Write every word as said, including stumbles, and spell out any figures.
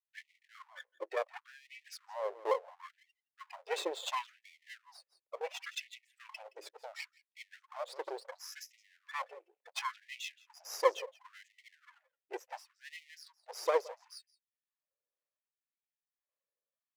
Adaptability is more important. Conditions change behaviors, but make strategic thinking is crucial. Obstacles consist in having determination is essential. It's this readiness, decisiveness,